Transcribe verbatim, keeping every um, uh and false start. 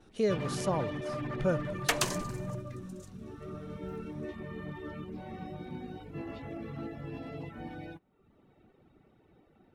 Here was solace, purpose.